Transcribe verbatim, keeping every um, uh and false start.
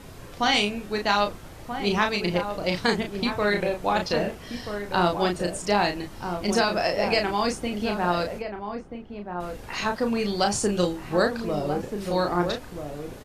playing without playing me having to hit play on it. People are going to watch it uh, once it's done. Uh, and so, I'm, again, I'm always thinking so about, again, I'm always thinking about how can we lessen the workload for entrepreneurs.